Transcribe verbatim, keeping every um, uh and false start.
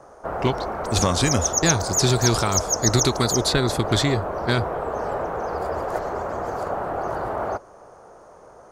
Klopt. Dat is waanzinnig. Ja, dat is ook heel gaaf. Ik doe het ook met ontzettend veel plezier. Ja.